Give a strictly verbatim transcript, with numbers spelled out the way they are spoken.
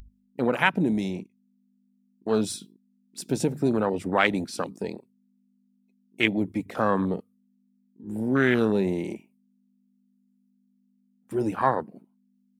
And what happened to me was, specifically when I was writing something, it would become really, really horrible.